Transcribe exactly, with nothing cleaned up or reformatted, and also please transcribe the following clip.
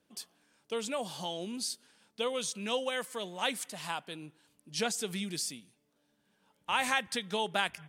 There was no homes. There was nowhere for life to happen, just a view to see. I had to go back